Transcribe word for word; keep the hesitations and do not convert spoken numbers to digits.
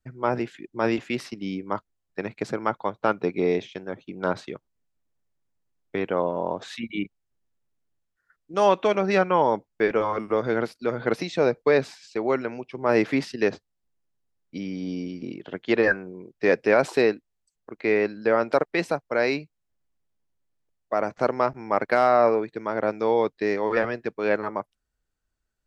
es más, difí- más difícil y más, tenés que ser más constante que yendo al gimnasio. Pero sí, no, todos los días no, pero los, ejer- los ejercicios después se vuelven mucho más difíciles y requieren, te, te hace, porque el levantar pesas por ahí para estar más marcado, viste, más grandote, obviamente puede ganar más,